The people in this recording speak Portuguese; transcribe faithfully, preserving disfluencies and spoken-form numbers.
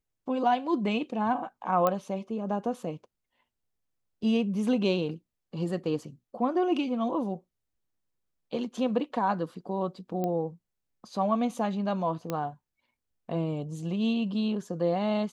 Fui lá e mudei para a hora certa e a data certa. E desliguei ele. Resetei assim. Quando eu liguei de novo, ele tinha brincado. Ficou, tipo, só uma mensagem da morte lá. É, desligue o seu D S.